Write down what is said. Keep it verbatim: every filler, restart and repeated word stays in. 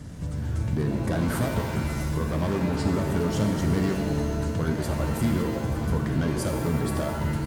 del califato proclamado en Mosul hace dos años y medio por el desaparecido, porque nadie sabe dónde está,